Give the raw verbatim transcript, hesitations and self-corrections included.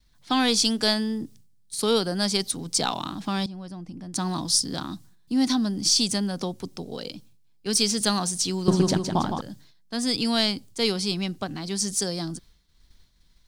方芮欣跟所有的那些主角啊，方芮欣、魏仲廷跟张老师啊，因为他们戏真的都不多哎、欸，尤其是张老师几乎都不讲话的。但是因为在游戏里面本来就是这样子，